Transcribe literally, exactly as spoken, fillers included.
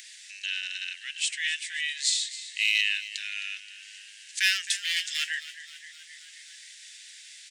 uh, registry entries and uh, found twelve hundred